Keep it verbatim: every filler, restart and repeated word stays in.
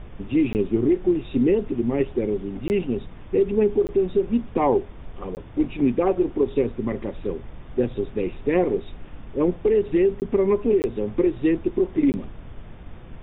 indígenas e o reconhecimento de mais terras indígenas é de uma importância vital. A continuidade do processo de demarcação dessas dez terras é um presente para a natureza, é um presente para o clima.